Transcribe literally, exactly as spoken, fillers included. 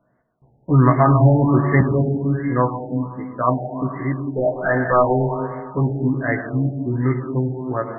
und Anhängebeschäftigten schlossen die Gesamtbetriebsvereinbarung und die I T-Benutzung